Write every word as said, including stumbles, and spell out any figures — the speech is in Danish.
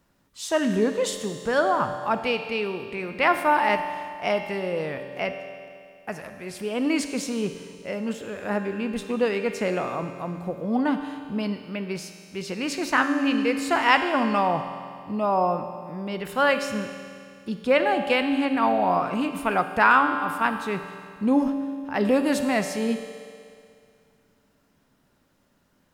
så lykkes du bedre. Og det, det, er, jo, det er jo derfor, at, at, at altså, hvis vi endelig skal sige, nu har vi jo lige besluttet ikke at tale om, om corona, men, men hvis, hvis jeg lige skal sammenligne lidt, så er det jo, når, når Mette Frederiksen igen og igen hen over, helt fra lockdown og frem til nu, har lykkedes med at sige,